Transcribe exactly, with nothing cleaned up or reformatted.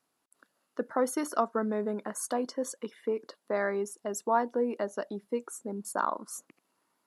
The process of removing a status effect varies as widely as the effects themselves.